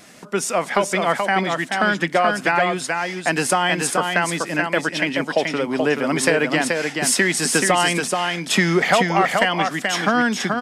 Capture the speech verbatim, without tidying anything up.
purpose of helping our families return to God's values and designs for families in an ever-changing culture that we live in. Let me say that again. The series is designed to help our families return to